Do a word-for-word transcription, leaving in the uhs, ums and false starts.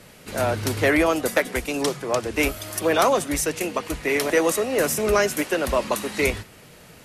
Uh, to carry on the backbreaking work throughout the day. When I was researching bak kut teh, there was only a few lines written about bak kut teh.